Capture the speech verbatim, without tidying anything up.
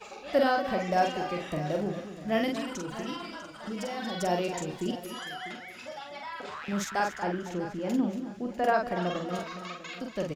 Uttarakhand cricket ತಂಡವು Ranji trophy, Vijay Hazare trophy, Mushtaq Ali ಟ್ರೋಫಿಯನ್ನು ಉತ್ತರಾಖಂಡವನ್ನು ಸುತ್ತದೆ.